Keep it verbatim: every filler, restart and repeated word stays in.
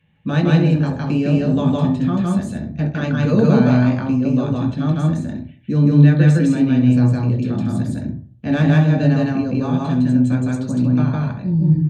My name is Althea Lawton Thompson, and I go by Althea Lawton Thompson. You'll never see my name as Althea Thompson. And I have been Althea Lawton since I was twenty-five. Mm-hmm.